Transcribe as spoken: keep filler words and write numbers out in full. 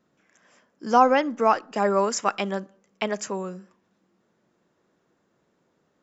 Lauren bought Gyros for Anatole